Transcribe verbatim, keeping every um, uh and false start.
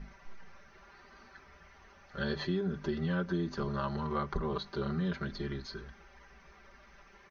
Афина, ты не ответила на мой вопрос. Ты умеешь материться?